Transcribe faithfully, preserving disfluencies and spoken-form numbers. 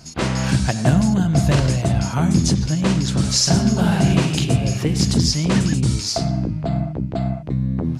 I know I'm very hard to please. Would somebody keep this disease?